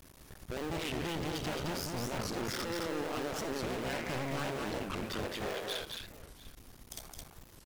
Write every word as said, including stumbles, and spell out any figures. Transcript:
Wenn dich wenig der Wissen, was im Strom alles in der Werke hineingeleitet wird.